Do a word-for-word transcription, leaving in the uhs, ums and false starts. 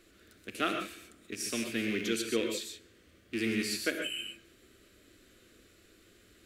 The clap is something we just got using this effect.